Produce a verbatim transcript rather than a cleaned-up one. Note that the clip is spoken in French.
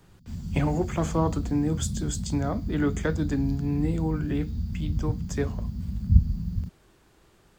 Et on regroupe l'amphibole des Neopstéostina et le clade des Neolepidoptera.